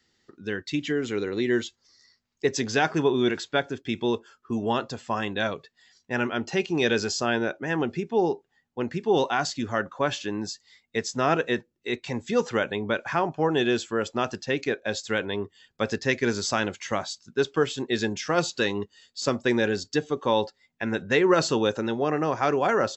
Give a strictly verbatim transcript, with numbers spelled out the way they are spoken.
their teachers or their leaders. It's exactly what we would expect of people who want to find out. And I'm, I'm taking it as a sign that, man, when people when people will ask you hard questions, it's not it it can feel threatening, but how important it is for us not to take it as threatening, but to take it as a sign of trust. That this person is entrusting something that is difficult and that they wrestle with, and they want to know, how do I wrestle